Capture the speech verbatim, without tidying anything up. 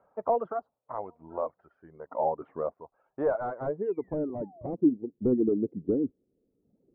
Nick Aldis wrestle? I would love to see Nick Aldis wrestle. Yeah, I, I hear the plan like possibly bigger than Mickie James.